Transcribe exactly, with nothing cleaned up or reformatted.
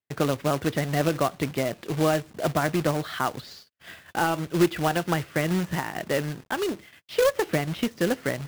of wealth, which I never got to get, was a Barbie doll house, um, which one of my friends had. And I mean, she was a friend. She's still a friend.